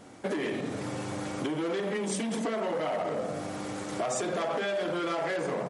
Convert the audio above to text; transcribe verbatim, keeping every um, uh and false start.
De donner une suite favorable à cet appel de la raison.